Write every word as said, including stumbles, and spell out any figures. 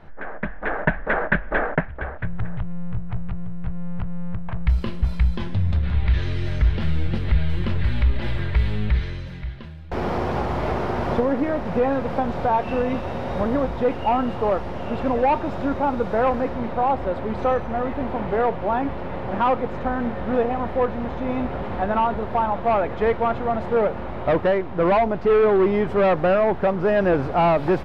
So we're here at the Dana Defense Factory. We're here with Jake Arnsdorf, who's going to walk us through kind of the barrel making process. We start from everything from barrel blank and how it gets turned through the hammer forging machine and then on to the final product. Jake, why don't you run us through it? Okay, the raw material we use for our barrel comes in as uh, just